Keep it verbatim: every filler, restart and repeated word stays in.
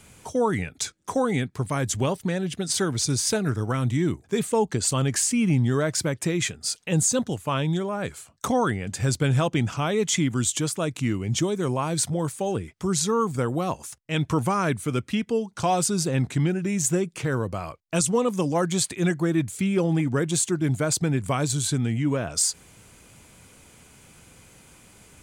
Corient. Corient provides wealth management services centered around you. They focus on exceeding your expectations and simplifying your life. Corient has been helping high achievers just like you enjoy their lives more fully, preserve their wealth, and provide for the people, causes, and communities they care about. As one of the largest integrated fee-only registered investment advisors in the U S,